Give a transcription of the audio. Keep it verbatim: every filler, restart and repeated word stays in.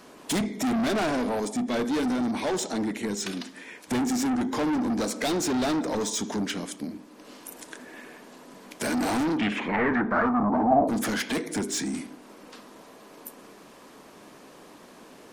Gib die Männer heraus, die bei dir in deinem Haus angekehrt sind, denn sie sind gekommen, um das ganze Land auszukundschaften. Da nahm die Frau die beiden Männer und versteckte sie.